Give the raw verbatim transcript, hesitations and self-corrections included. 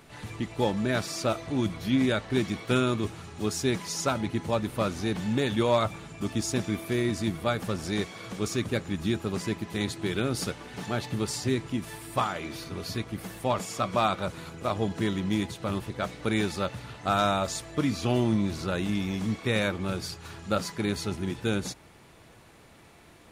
que começa o dia acreditando, você que sabe que pode fazer melhor do que sempre fez e vai fazer, você que acredita, você que tem esperança, mas que você que faz, você que força a barra para romper limites, para não ficar presa às prisões aí internas das crenças limitantes.